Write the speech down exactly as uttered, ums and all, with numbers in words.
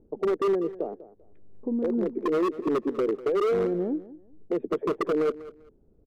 Ακόμα ότι είναι ανοιχτά. Έχουμε επικοινωνήσει και με την περιφέρεια. Μας υποσχεθήκαμε